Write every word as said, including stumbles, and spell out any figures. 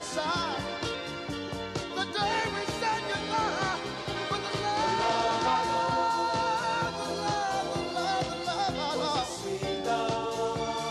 The day we said goodbye, but the love, the love, the love, the love, the love, the love, the love.